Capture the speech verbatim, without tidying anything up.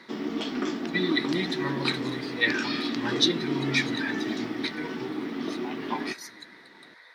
Би нийт Монголд өөрийнхөө хамт манжийн төрөмгийн шууд ханд хийдэг.